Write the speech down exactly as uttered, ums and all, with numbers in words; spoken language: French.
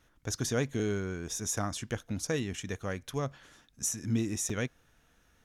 Parce que c'est vrai que c'est c'est un super conseil, je suis d'accord avec toi, c'est- mais c'est vrai